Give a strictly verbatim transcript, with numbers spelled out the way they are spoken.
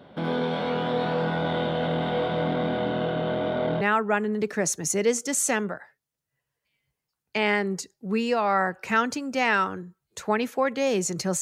Now running into Christmas. It is December. And we are counting down twenty-four days until